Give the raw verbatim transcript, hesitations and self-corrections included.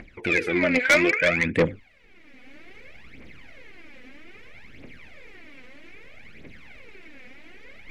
que están manejando realmente.